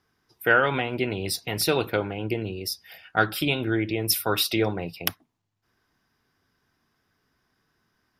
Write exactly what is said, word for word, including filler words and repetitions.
Ferromanganese and silicomanganese are key ingredients for steel making.